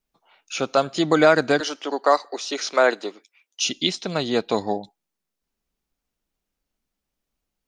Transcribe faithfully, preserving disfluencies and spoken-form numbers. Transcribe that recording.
Що там ті боляри держать у руках усіх смердів? Чи істина є того?